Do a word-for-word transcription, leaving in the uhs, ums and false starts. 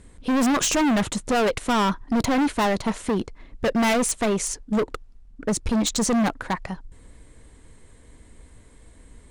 He was not strong enough to throw it far, and it only fell at her feet, but Mary's face looked as pinched as a nutcracker.